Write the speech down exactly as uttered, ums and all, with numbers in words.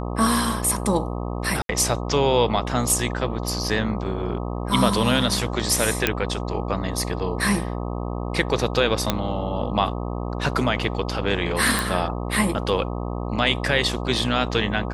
ああ、砂糖。はい。はい、砂糖、まあ炭水化物全部、今どのようなあ食事されてるかちょっとわかんないんですけど、あ、はい。結構例えばその、まあ、白米結構食べるよとか、はい。あと、毎回食事の後になんか